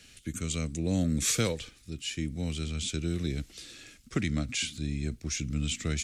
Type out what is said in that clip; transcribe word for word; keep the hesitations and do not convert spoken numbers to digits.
because I've long felt that she was, as I said earlier, pretty much the uh, Bush administration